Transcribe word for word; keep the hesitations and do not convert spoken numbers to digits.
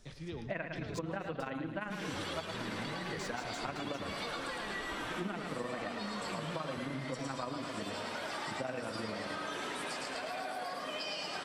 Era circondato da aiutanti e adulatori. Un altro ragazzo, al quale non tornava utile usare la violenza.